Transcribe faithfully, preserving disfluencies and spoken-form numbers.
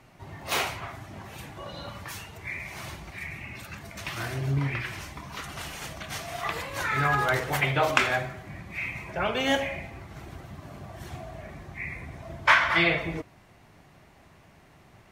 Anh không, có hành động gì em? Chẳng biết. Anh không